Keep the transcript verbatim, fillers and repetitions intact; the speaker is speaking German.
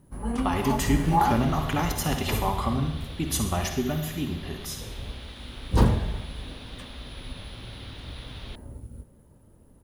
Beide Typen können auch gleichzeitig vorkommen, wie zum Beispiel beim Fliegenpilz.